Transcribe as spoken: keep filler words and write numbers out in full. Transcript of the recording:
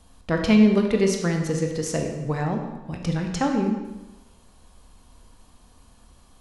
D'Artagnan looked at his friends as if to say, "Well, what did I tell you?"